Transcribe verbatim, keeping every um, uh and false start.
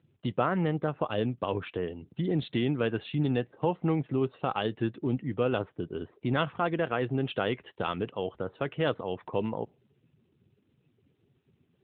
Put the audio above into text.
Die Bahn nennt da vor allem Baustellen. Die entstehen, weil das Schienennetz hoffnungslos veraltet und überlastet ist. Die Nachfrage der Reisenden steigt, damit auch das Verkehrsaufkommen auf